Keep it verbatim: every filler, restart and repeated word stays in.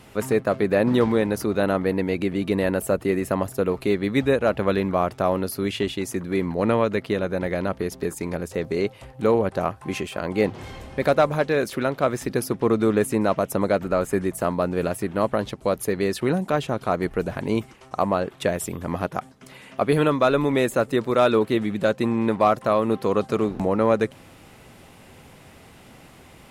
වසේත් අපි දැන් යොමු වෙන සූදානම් වෙන්නේ මේ ගෙවිගෙන යන සතියේදී සමස්ත ලෝකයේ විවිධ රටවලින් වාර්තා වුණු සුවිශේෂී සිදුවීම් මොනවද කියලා දැනගන්න අපේ එස් බී එස් සිංහල සේවයේ ලෝවටා විශේෂාංගයෙන්. මේ කතා බහට ශ්‍රී ලංකාවේ සිට සුපුරුදු ලෙසින් අපත් සමග අද දවසේදීත් සම්බන්ධ වෙලා සිටිනවා ප්‍රංශ පුවත් සේවයේ ශ්‍රී ලංකා ශාඛාවේ ප්‍රධානී අමල් ජයසිංහ මහතා. අපි එහෙනම් බලමු මේ සතිය පුරා ලෝකයේ විවිධ අතින් වාර්තා වුණු තොරතුරු මොනවද.